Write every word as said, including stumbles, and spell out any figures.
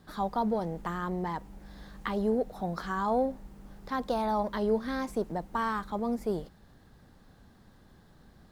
เขาก็บ่นตามแบบอายุของเขาถ้าแกลองอายุห้าสิบแบบป้าเขาบ้างสิ